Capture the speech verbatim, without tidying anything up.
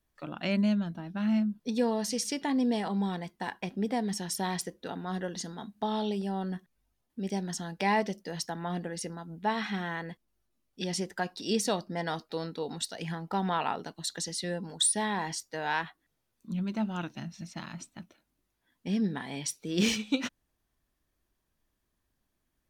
olla enemmän tai vähemmän? Joo, siis sitä nimenomaan, että, että miten mä saan säästettyä mahdollisimman paljon, miten mä saan käytettyä sitä mahdollisimman vähän. Ja sitten kaikki isot menot tuntuu musta ihan kamalalta, koska se syö mun säästöä. Ja mitä varten sä säästät? En mä edes tiedä.